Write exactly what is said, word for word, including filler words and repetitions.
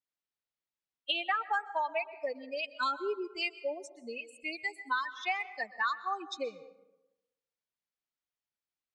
એના પર કોમેન્ટ કરીને આવી રીતે પોસ્ટને સ્ટેટસમાં શેર કરતા હોય છે.